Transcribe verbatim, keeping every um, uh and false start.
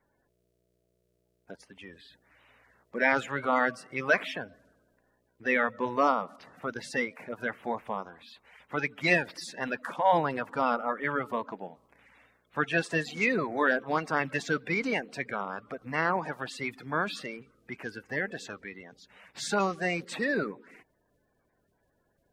That's the Jews. But as regards election, they are beloved for the sake of their forefathers. For the gifts and the calling of God are irrevocable. For just as you were at one time disobedient to God, but now have received mercy because of their disobedience, so they too